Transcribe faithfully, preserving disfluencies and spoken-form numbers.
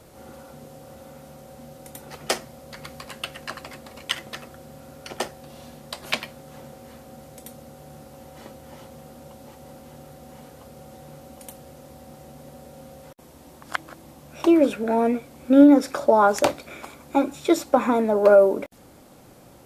Here's one, Nina's closet, and it's just behind the road.